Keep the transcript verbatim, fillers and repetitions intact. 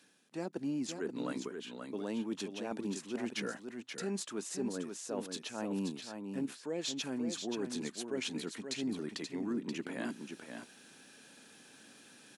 Japanese written language, the language of Japanese literature, tends to assimilate itself to Chinese, and fresh Chinese words and expressions are continually taking root in Japan.